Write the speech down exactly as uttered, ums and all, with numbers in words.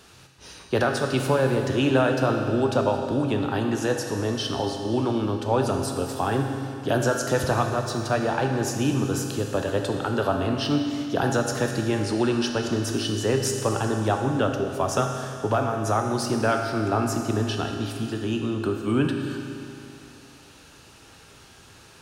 Ja, dazu hat die Feuerwehr Drehleitern, Boote, aber auch Bojen eingesetzt, um Menschen aus Wohnungen und Häusern zu befreien. Die Einsatzkräfte haben da zum Teil ihr eigenes Leben riskiert bei der Rettung anderer Menschen. Die Einsatzkräfte hier in Solingen sprechen inzwischen selbst von einem Jahrhunderthochwasser, wobei man sagen muss, hier im Bergischen Land sind die Menschen eigentlich viel Regen gewöhnt.